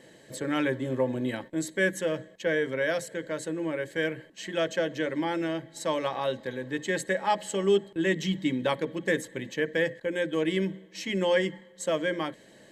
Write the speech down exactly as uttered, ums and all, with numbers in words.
naționale din România, în speță cea evreiască, ca să nu mă refer și la cea germană sau la altele. Deci este absolut legitim, dacă puteți pricepe, că ne dorim și noi să avem